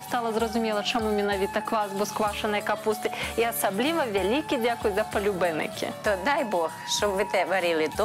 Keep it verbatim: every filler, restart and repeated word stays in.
Стала зрозуміла, чому менавіта квас без квашеної капусти. І особливо велике дякую за полюбеники. То дай Бог, щоб ви те варили